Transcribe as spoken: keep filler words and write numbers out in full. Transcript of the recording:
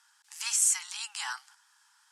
Visserligen.